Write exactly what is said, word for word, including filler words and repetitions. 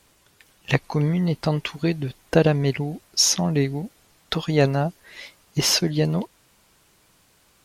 La commune est entourée de Talamelo, San Leo, Toriana et Sogliano.